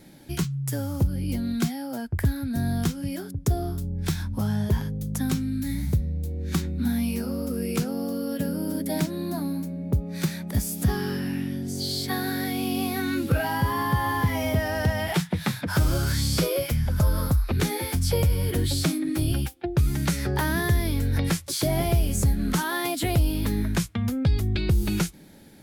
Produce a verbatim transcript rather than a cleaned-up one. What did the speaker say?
と夢は叶うよと笑ったね。迷う夜でも The stars shine brighter 星を目印に I'm chasing my dream